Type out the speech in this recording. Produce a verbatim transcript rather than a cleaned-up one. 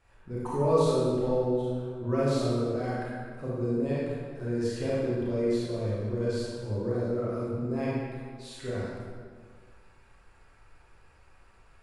The cross on the poles rests on the back of the neck and is kept in place by a wrist, or rather a neck strap.